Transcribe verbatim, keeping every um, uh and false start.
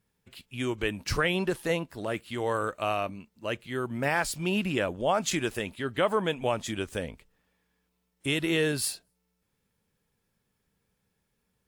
you have been trained to think, like your um, like your mass media wants you to think, your government wants you to think. It is